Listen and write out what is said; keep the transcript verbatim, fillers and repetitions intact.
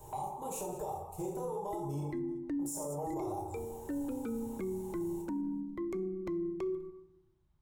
આત્મશંકા ખેતરોમાં નીમ સળવળવા લાગી.